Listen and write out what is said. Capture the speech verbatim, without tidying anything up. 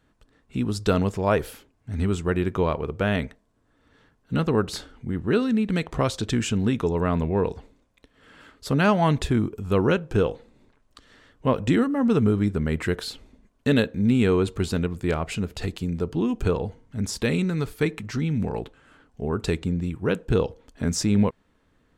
He was done with life, and he was ready to go out with a bang. In other words, we really need to make prostitution legal around the world. So now on to the red pill. Well, do you remember the movie The Matrix? In it, Neo is presented with the option of taking the blue pill and staying in the fake dream world, or taking the red pill and seeing what